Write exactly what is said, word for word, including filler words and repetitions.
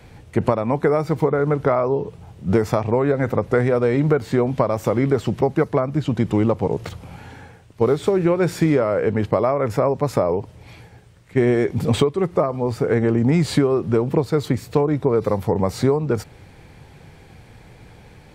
que para no quedarse fuera del mercado desarrollan estrategias de inversión para salir de su propia planta y sustituirla por otra. Por eso yo decía en mis palabras el sábado pasado que nosotros estamos en el inicio de un proceso histórico de transformación del